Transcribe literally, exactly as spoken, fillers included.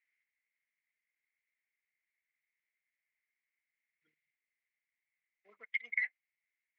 वो तो ठीक है।